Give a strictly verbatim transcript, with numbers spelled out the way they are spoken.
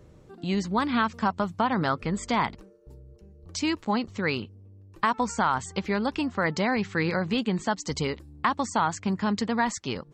Use one half cup of buttermilk instead. two point three. Applesauce. If you're looking for a dairy-free or vegan substitute, applesauce can come to the rescue.